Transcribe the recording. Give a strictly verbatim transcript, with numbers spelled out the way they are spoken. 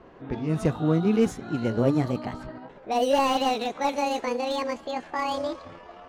Experiencias juveniles y de dueñas de casa. La idea era el recuerdo de cuando habíamos sido jóvenes